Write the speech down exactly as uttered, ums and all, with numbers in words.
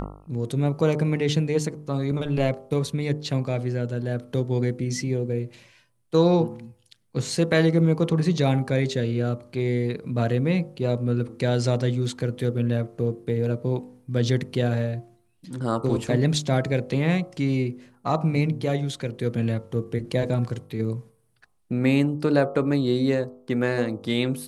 वो तो मैं आपको रिकमेंडेशन दे सकता हूँ कि मैं लैपटॉप्स में ही अच्छा हूँ काफ़ी ज़्यादा, लैपटॉप हो गए, पीसी हो गए। तो उससे पहले कि मेरे को थोड़ी सी जानकारी चाहिए आपके बारे में कि आप मतलब क्या ज़्यादा यूज़ करते हो अपने लैपटॉप पे, और आपको बजट क्या है। हाँ तो पूछो। पहले हम स्टार्ट करते हैं कि आप मेन क्या यूज़ करते हो अपने लैपटॉप पे, क्या काम करते हो। मेन तो लैपटॉप में यही है कि मैं गेम्स